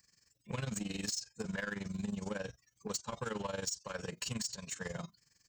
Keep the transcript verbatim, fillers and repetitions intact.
One of these, the Merry Minuet, was popularized by the Kingston Trio.